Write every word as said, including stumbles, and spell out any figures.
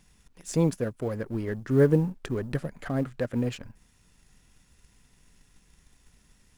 It seems, therefore, that we are driven to a different kind of definition.